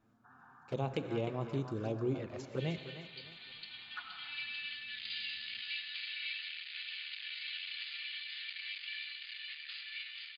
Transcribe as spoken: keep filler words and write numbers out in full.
Can I take the M R T to Library at Esplanade?